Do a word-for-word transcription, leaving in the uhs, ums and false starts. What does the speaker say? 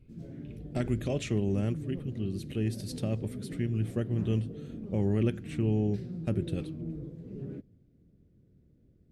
Agricultural land frequently displays this type of extremely fragmented or relictual habitat.